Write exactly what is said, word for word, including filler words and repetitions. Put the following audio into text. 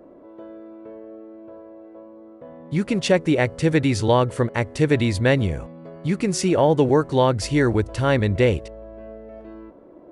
You can check the activities log from Activities menu. You can see all the work logs here with time and date.